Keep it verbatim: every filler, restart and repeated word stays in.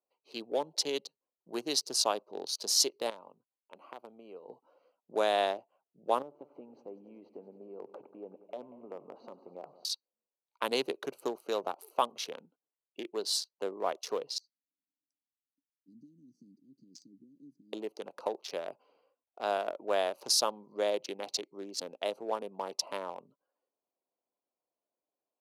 He wanted, with his disciples, to sit down and have a meal where one of the things they used in the meal could be an emblem of something else. And if it could fulfill that function, it was the right choice. I lived in a culture uh, where, for some rare genetic reason, everyone in my town